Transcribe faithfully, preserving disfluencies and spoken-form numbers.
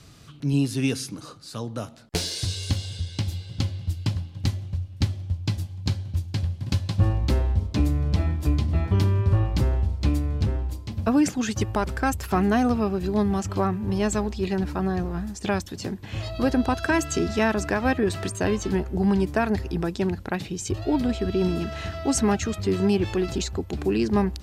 неизвестных солдат. Вы слушаете подкаст Фанайлова «Вавилон, Москва». Меня зовут Елена Фанайлова. Здравствуйте. В этом подкасте я разговариваю с представителями гуманитарных и богемных профессий о духе времени, о самочувствии в мире политического популизма,